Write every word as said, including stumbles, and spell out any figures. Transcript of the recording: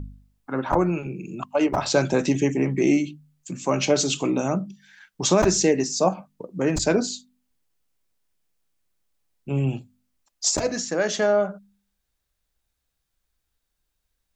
احنا بنحاول نقيم احسن ثلاثين فريق في الام بي اي في الفرانشايزز كلها. وصلنا للسادس صح؟ باين السادس. امم السادس يا باشا.